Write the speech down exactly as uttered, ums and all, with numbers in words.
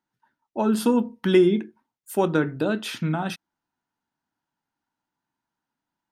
Also played for the Dutch national